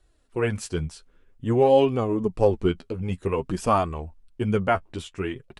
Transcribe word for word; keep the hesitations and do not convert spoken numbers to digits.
For instance, you all know the pulpit of Niccolo Pisano in the baptistry at